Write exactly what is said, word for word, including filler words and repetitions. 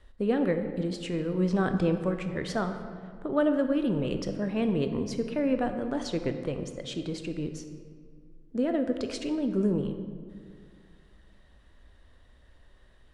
The younger, it is true, was not Dame Fortune herself, but one of the waiting maids of her handmaidens who carry about the lesser good things that she distributes. The other looked extremely gloomy.